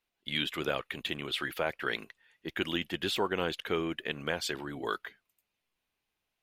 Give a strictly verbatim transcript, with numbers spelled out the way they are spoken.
Used without continuous refactoring, it could lead to disorganized code and massive rework.